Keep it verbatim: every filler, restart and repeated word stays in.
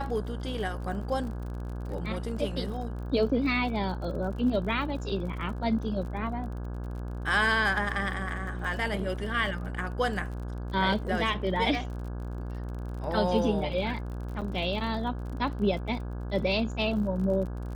Bùi Tu Ti là quán quân của một à, chương trình đấy thôi. Phiếu thứ hai là ở King of Rap ấy chị, là Á quân King of Rap ấy. À à à à, hóa ra là hiếu thứ hai là Á quân à? À, đấy, ra từ đấy. Còn oh. chương trình đấy á, trong cái uh, góc góc Việt á, ở đấy em xem mùa một